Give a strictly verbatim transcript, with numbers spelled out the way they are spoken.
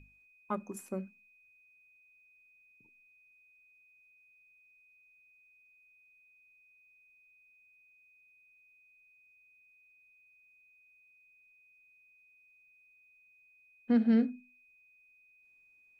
Haklısın. Hı hı.